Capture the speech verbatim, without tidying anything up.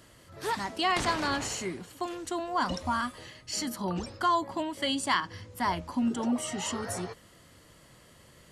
那第二项呢是风中万花，是从高空飞下，在空中去收集